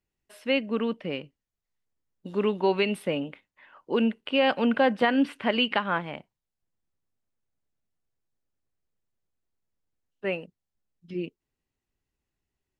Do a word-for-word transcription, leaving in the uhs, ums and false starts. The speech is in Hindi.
दसवें गुरु थे, गुरु गोविंद सिंह। उनके उनका जन्म स्थली कहाँ है? सिंह। जी।